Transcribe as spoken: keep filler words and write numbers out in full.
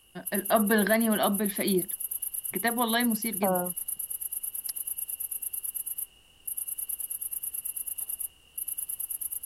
الأب الغني والأب الفقير. كتاب والله مثير جدا. اه.